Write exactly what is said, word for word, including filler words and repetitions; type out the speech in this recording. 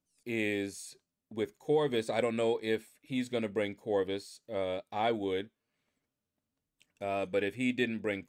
is with Corvus. I don't know if he's going to bring Corvus. Uh, I would. Uh, but if he didn't bring